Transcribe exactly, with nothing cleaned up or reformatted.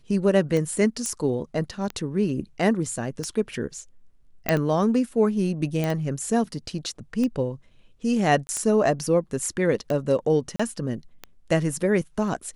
he would have been sent to school and taught to read and recite the scriptures. And long before he began himself to teach the people, he had so absorbed the spirit of the Old Testament that his very thoughts